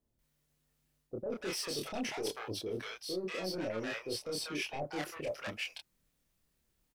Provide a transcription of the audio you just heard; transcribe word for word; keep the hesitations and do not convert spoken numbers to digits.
The basis for the transport of goods serves as a name for essentially average production.